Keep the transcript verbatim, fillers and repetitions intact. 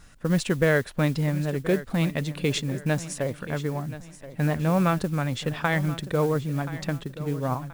For Mister Bear explained to him that a good plain education is necessary for everyone, and that no amount of money should hire him to go where he might be tempted to do wrong.